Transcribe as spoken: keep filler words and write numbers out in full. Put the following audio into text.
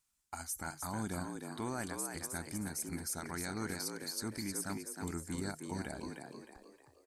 Hasta ahora, todas las estatinas desarrolladoras se utilizan por vía oral.